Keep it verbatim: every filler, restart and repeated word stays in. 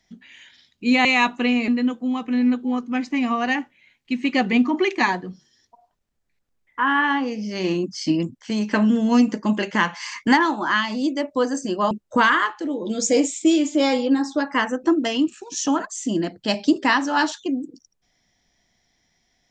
E aí aprendendo com um, aprendendo com outro, mas tem hora que fica bem complicado. Ai, gente, fica muito complicado. Não, aí depois, assim, igual quatro, não sei se, se aí na sua casa também funciona assim, né? Porque aqui em casa eu acho que